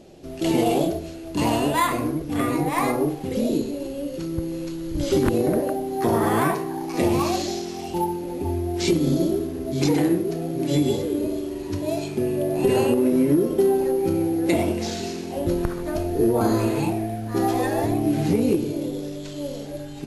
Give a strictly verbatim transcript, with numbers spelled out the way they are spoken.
K L M N O P. Q R S T U V. W X Y Z.